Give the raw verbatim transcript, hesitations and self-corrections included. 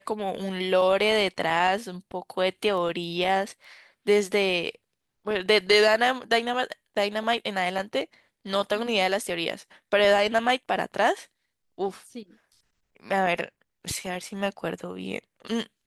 como un lore detrás, un poco de teorías, desde, bueno, de, de Dynam- Dynamite, Dynamite en adelante, no tengo ni idea de Ujú. las teorías, pero de Dynamite para atrás, uff, Sí. a ver, sí, a ver si me acuerdo bien.